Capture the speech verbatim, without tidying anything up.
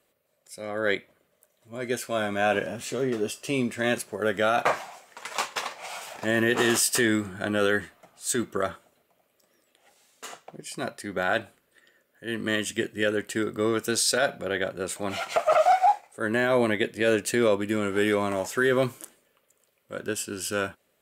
So, alright. Well, I guess while I'm at it, I'll show you this team transport I got. And it is to another Supra, which is not too bad. I didn't manage to get the other two that go with this set, but I got this one. For now, when I get the other two, I'll be doing a video on all three of them. But this is uh,